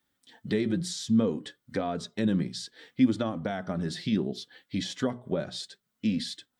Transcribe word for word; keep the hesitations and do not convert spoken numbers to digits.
David smote God's enemies. He was not back on his heels. He struck west, east,